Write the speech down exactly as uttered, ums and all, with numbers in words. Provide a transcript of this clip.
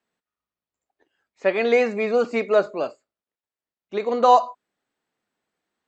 Secondly is Visual C plus plus. Click on the